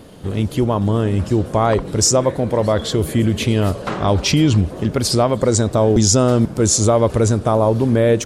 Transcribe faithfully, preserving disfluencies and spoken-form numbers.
em que uma mãe, em que o pai precisava comprovar que seu filho tinha autismo, ele precisava apresentar o exame, precisava apresentar laudo médico.